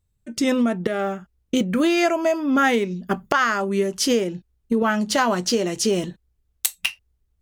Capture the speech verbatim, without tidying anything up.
tin mada i dwiro me mail apar wiye acel i wang cawa acel acel.